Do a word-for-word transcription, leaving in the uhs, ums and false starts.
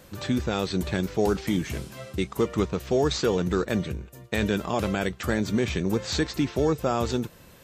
The two thousand ten Ford Fusion, equipped with a four-cylinder engine and an automatic transmission with sixty-four thousand